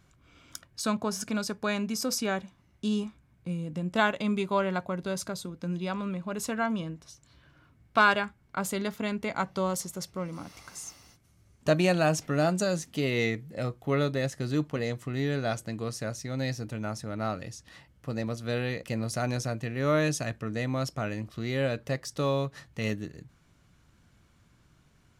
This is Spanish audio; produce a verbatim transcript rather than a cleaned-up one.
Son cosas que no se pueden disociar y eh, de entrar en vigor el Acuerdo de Escazú tendríamos mejores herramientas para hacerle frente a todas estas problemáticas. También la esperanza es que el Acuerdo de Escazú puede influir en las negociaciones internacionales. Podemos ver que en los años anteriores hay problemas para incluir el texto de